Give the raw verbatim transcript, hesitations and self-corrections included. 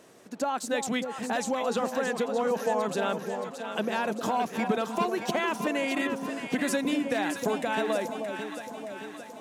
the docks next week, as well as our friends at Royal Farms, and I'm I'm out of coffee, but I'm fully caffeinated because I need that for a guy like